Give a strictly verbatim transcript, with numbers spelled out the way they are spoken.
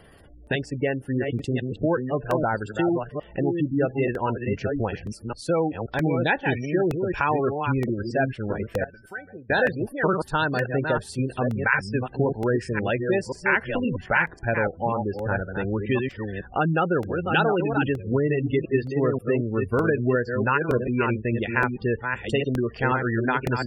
Thanks again for your continued support of Helldivers two, and we'll keep you updated on future plans. So, I mean, that just shows the power of community reception right there. That is the first time I think I've seen a massive corporation like this actually backpedal on this kind of thing, which is another win. Not only did we just win and get this sort of thing reverted where it's not going to be anything you have to take into account or you're not going to